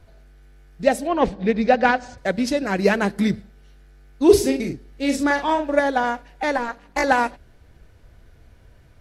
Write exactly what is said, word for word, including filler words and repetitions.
There's one of Lady Gaga's Abishan Ariana clip. Who's singing? It's my umbrella, Ella, Ella.